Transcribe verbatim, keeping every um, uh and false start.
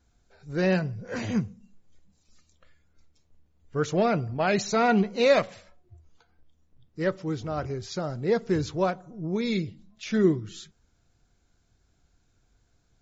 then. Verse one, my son, if. If was not his son. If is what we choose.